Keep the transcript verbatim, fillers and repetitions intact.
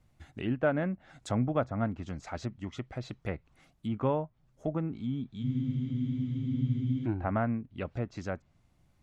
네, 일단은 정부가 정한 기준 사십, 육십, 팔십, 백 이거 혹은 이, 이 음. 다만 옆에 지자